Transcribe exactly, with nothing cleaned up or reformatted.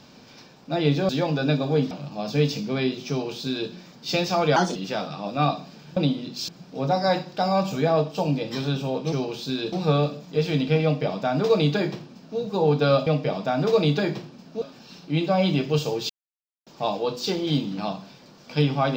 那也就使用的那个位置哈，所以请各位就是先稍微了解一下了哈。那你我大概刚刚主要重点就是说，就是如何，也许你可以用表单。如果你对 Google 的用表单，如果你对云端一点不熟悉，好，我建议你哈，可以花一点。